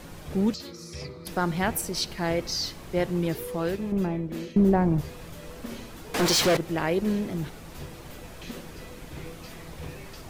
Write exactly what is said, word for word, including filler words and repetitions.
Gut, Barmherzigkeit werden mir folgen mein Leben lang. Und ich werde bleiben im